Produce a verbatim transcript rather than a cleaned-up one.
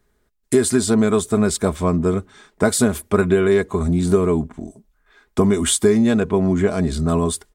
Jestli se mi roztrhne skafandr, tak jsem v prdeli jako hnízdo roupů. To mi už stejně nepomůže ani znalost,